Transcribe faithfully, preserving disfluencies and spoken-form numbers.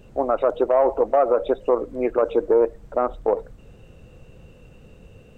spun așa ceva, autobază acestor mijloace de transport.